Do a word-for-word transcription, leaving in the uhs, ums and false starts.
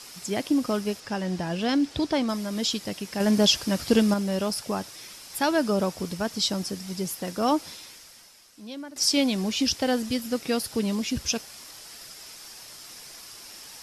z jakimkolwiek kalendarzem. Tutaj mam na myśli taki kalendarz, na którym mamy rozkład całego roku dwa tysiące dwudziestego. Nie martw się, nie musisz teraz biec do kiosku, nie musisz przekonać